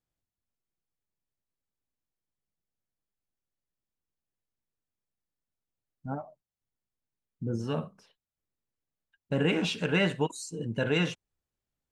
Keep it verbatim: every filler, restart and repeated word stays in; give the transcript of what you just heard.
آه، بالظبط. الريش الريش بص انت الريش